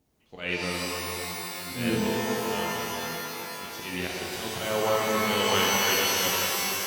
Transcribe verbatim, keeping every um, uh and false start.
play the middle. So you have to telltale weapon.